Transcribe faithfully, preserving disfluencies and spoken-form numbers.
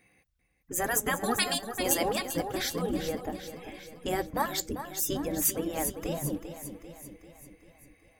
За разговорами незаметно прошло лето, и однажды, сидя на своей антенне,